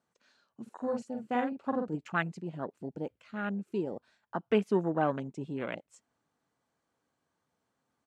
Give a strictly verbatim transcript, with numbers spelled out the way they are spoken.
Of course, they're very probably trying to be helpful, but it can feel a bit overwhelming to hear it.